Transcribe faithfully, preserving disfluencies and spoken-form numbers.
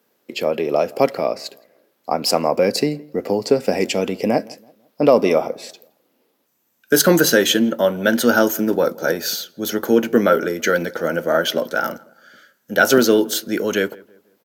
H R D Live podcast. I'm Sam Alberti, reporter for H R D Connect, and I'll be your host. This conversation on mental health in the workplace was recorded remotely during the coronavirus lockdown, and as a result, the audio